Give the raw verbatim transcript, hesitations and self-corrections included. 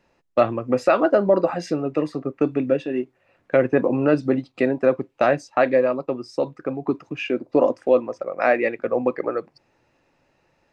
فاهمك. بس عامة برضه حاسس إن دراسة الطب البشري كانت هتبقى مناسبة ليك. يعني أنت لو كنت عايز حاجة ليها علاقة بالصمت كان ممكن تخش دكتور أطفال مثلا عادي، يعني كان هما كمان